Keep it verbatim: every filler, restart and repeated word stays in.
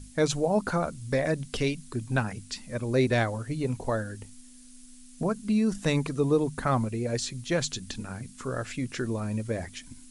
As Walcott bade Kate good night at a late hour, he inquired, "What do you think of the little comedy I suggested tonight for our future line of action?"